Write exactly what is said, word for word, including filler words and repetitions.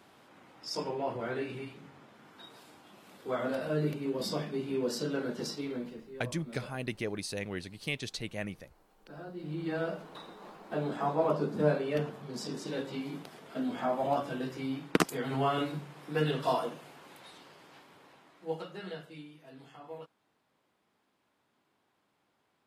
صلى الله عليه وعلى آله وصحبه وسلم تسليما كثيرا. I do kind of get what he's saying, where he's like, you can't just take anything. هذه هي المحاضرة الثانية من سلسلة المحاضرات التي بعنوان من القائل. وقدمنا في المحاضرة